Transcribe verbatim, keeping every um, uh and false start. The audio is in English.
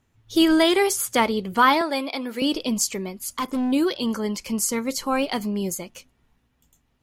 He later studied violin and reed instruments at the New England Conservatory of Music.